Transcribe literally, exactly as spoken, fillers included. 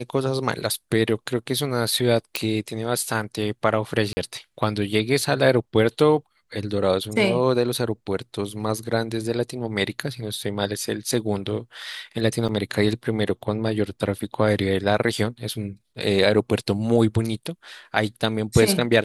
cosas malas, pero creo que es una ciudad que tiene bastante para ofrecerte. Cuando llegues al aeropuerto, El Dorado es Sí, uno de los aeropuertos más grandes de Latinoamérica, si no estoy mal, es el segundo en Latinoamérica y el primero con mayor tráfico aéreo de la región. Es un eh, aeropuerto muy bonito. Ahí también puedes sí. cambiar